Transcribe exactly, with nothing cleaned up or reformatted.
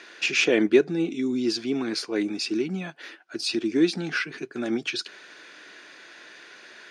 защищаем бедные и уязвимые слои населения от серьезнейших экономических